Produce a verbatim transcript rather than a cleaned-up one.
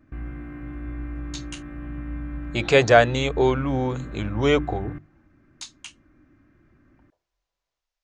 Ìkẹjà ní olú ìlú Èkó.